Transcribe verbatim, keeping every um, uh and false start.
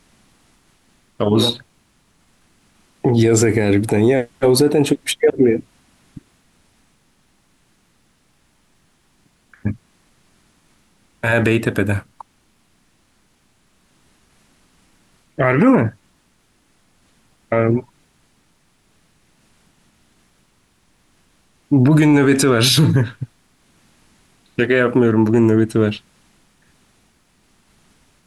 Oğuz yasak harbiden. Ya o zaten çok bir şey yapmıyor. Ha, Beytepe'de. Harbi mi? Ha, bugün nöbeti var. Şaka yapmıyorum. Bugün nöbeti var.